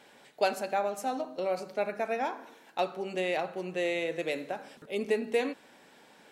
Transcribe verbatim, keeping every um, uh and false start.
Quan s'acaba el saldo, l'has de tornar a recarregar al punt de, al punt de, de venda. Intentem